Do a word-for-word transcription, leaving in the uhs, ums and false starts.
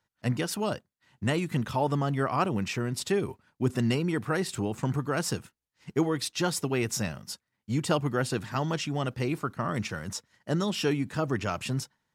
And guess what? Now you can call them on your auto insurance too with the Name Your Price tool from Progressive. It works just the way it sounds. You tell Progressive how much you want to pay for car insurance, and they'll show you coverage options